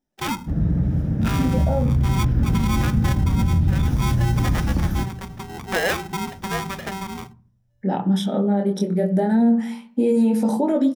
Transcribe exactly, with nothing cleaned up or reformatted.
لا، ما شاء الله عليكي بجد، أنا يعني فخورة بيكي